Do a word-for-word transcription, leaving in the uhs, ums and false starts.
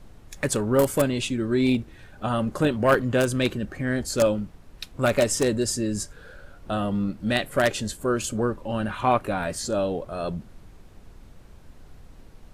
It's a real fun issue to read. Um, Clint Barton does make an appearance, so like I said, this is um, Matt Fraction's first work on Hawkeye. So uh,